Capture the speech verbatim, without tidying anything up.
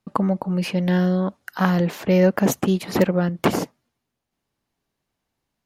como comisionado a Alfredo Castillo Cervantes.